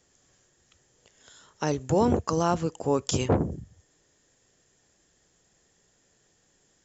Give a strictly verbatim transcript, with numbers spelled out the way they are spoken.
альбом клавы коки